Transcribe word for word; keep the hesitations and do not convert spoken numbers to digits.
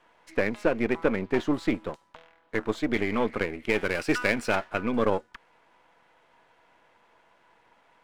assistenza direttamente sul sito. È possibile inoltre richiedere assistenza al numero